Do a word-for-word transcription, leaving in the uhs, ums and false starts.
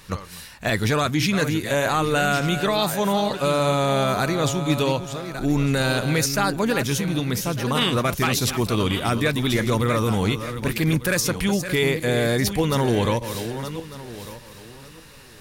Eccoci, allora avvicinati eh, al microfono, eh, arriva subito un, un messaggio, voglio leggere subito un messaggio Marco da parte dei nostri ascoltatori, al di là di quelli che abbiamo preparato noi, perché mi interessa più che eh, rispondano loro.